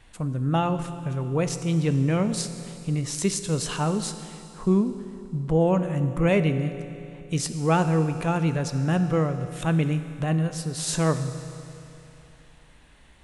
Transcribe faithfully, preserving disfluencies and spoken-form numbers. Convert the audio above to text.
from the mouth of a West Indian nurse in his sister's house who, born and bred in it, is rather regarded as a member of the family than as a servant.